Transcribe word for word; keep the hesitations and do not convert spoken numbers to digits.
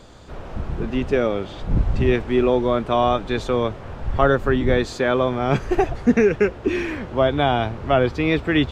the details. T F B logo on top, just so harder for you guys to sell them, huh? But nah, but this thing is pretty